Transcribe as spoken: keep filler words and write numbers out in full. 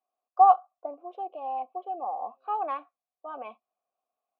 ก็เป็นผู้ช่วยแก ผู้ช่วยหมอ เข้านะ ว่าไหม?